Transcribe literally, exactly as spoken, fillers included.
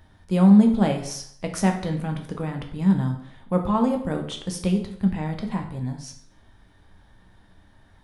the only place, except in front of the grand piano, where Polly approached a state of comparative happiness.